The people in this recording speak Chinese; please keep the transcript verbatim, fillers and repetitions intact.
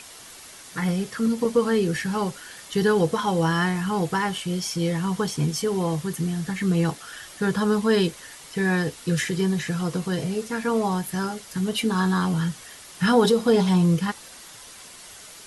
哎，他们会不会有时候觉得我不好玩，然后我不爱学习，然后会嫌弃我，会怎么样？但是没有，就是他们会，就是有时间的时候都会，哎，叫上我，走，咱们去哪哪玩，然后我就会很开